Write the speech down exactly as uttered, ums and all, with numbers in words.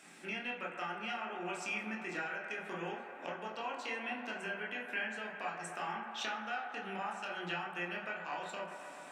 ने बरतानिया और ओवरसीज में तिजारत के फरोग और बतौर chairman conservative friends of Pakistan शानदार खिदमात सर अंजाम देने पर हाउस ऑफ